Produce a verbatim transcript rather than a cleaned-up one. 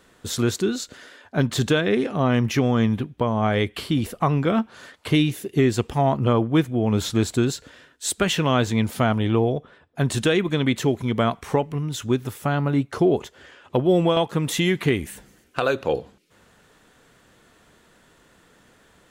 Listeners, and today I'm joined by Keith Unger. Keith is a partner with Warner Solicitors, specialising in family law, and today we're going to be talking about problems with the family court. A warm welcome to you, Keith. Hello, Paul.